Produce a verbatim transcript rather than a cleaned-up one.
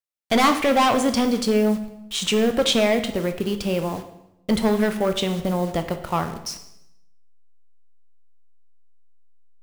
And after that was attended to, she drew up a chair to the rickety table and told her fortune with an old deck of cards.